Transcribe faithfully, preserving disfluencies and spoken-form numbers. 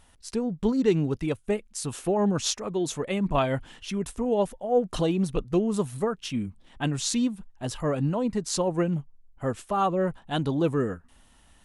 Still bleeding with the effects of former struggles for empire, she would throw off all claims but those of virtue, and receive as her anointed sovereign her father and deliverer.